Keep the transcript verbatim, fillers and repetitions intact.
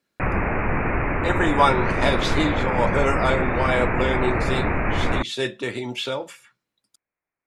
Everyone has his or her own way of learning things, he said to himself.